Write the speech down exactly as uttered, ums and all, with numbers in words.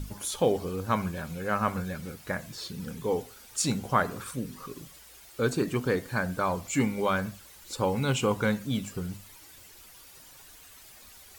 凑合他们两个，让他们两个感情能够尽快的复合。而且就可以看到俊湾从那时候跟义纯